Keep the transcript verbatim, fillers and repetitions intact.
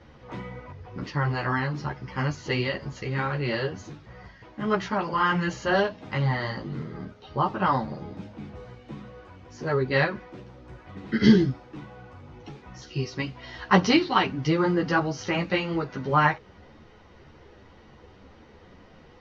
I'm going to turn that around so I can kind of see it and see how it is. And I'm going to try to line this up and plop it on. So there we go. Excuse me. I do like doing the double stamping with the black